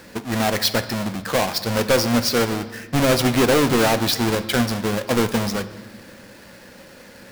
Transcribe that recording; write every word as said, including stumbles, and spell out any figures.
that you're not expecting to be crossed. And that doesn't necessarily, you know, as we get older, obviously that turns into other things like